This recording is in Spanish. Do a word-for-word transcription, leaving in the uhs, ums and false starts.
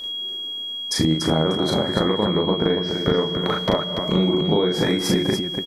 Sí, claro, tú sabes que hablo con dos o tres, pero pa, pa, un grupo de seis, siete.